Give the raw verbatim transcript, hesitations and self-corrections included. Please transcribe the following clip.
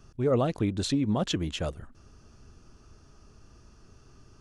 we are likely to see much of each other.